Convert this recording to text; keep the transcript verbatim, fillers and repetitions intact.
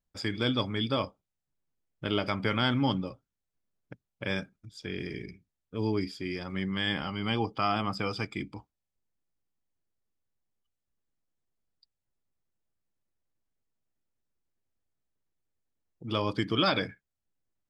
Brasil del dos mil dos, de la campeona del mundo. Eh, sí, uy, sí, a mí me, a mí me gustaba demasiado ese equipo. Los titulares.